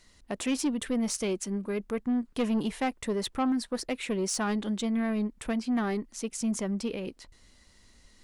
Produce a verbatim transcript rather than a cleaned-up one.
A treaty between the States and Great Britain giving effect to this promise was actually signed on January twenty-ninth, sixteen seventy-eight.